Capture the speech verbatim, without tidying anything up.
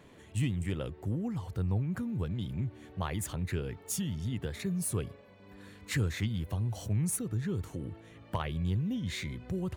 孕育了古老的农耕文明，埋藏着记忆的深邃。这是一方红色的热土，百年历史波涛